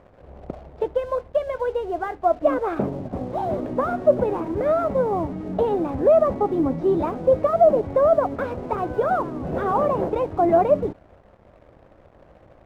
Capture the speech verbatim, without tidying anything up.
Chequemos qué me voy a llevar, Poppy. ¡Ya va! ¡Va súper armado! En las nuevas Poppy mochilas se cabe de todo, hasta yo. Ahora en tres colores y...